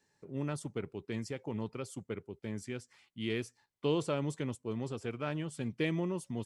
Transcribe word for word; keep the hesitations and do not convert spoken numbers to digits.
una superpotencia con otras superpotencias y es, todos sabemos que nos podemos hacer daño, sentémonos,